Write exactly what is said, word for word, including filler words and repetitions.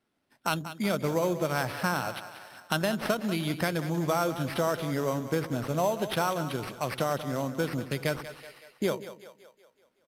and, you know, the role that I had. And then suddenly you kind of move out and starting your own business, and all the challenges of starting your own business, because, you know,